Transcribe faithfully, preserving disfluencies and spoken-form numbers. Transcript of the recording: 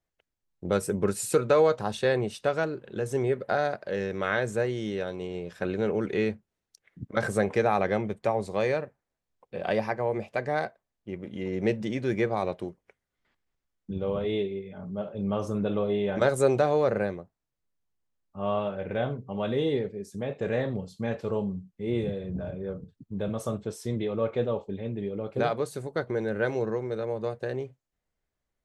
بس البروسيسور دوت عشان يشتغل لازم يبقى آه، معاه زي يعني خلينا نقول ايه، مخزن كده على جنب بتاعه صغير. آه، اي حاجة هو محتاجها يب- يمد ايده يجيبها على طول. اللي هو ايه يعني المخزن ده اللي هو ايه يعني؟ المخزن ده هو الرامة. اه الرام، امال ايه؟ سمعت رام وسمعت روم، ايه ده؟ ده مثلا في الصين بيقولوها كده وفي الهند بيقولوها لا كده. بص، فكك من الرام والروم، ده موضوع تاني.